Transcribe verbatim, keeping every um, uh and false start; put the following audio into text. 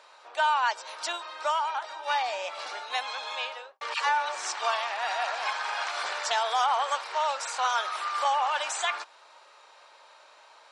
Gods to Broadway, remember me to Herald Square. Tell all the folks on forty-second